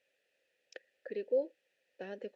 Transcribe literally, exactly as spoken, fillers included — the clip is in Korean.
그리고 나한테